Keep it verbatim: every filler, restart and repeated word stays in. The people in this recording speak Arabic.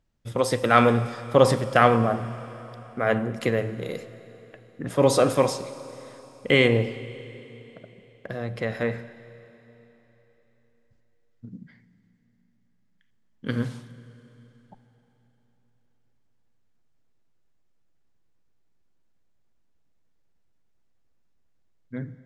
فرصي في العمل، فرصي في التعامل مع مع ال- كده ال- الفرص الفرص ايه. اوكي حبيبي. مهم. مهم.